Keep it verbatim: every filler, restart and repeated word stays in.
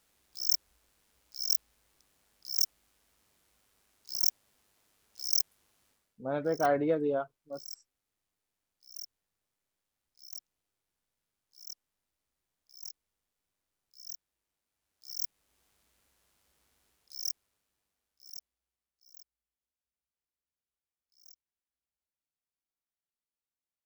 मैंने तो एक आइडिया दिया बस।